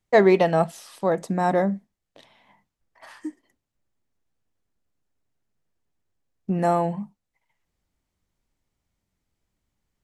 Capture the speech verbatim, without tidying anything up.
I read enough for it to matter. No.